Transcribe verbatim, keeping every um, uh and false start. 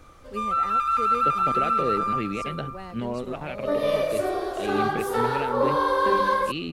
Los contratos de unas viviendas no los agarró porque hay empresas más grandes y